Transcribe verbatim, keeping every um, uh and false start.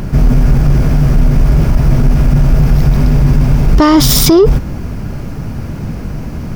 Passez.